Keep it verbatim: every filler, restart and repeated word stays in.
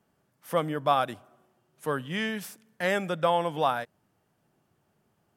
from your body for youth and the dawn of light.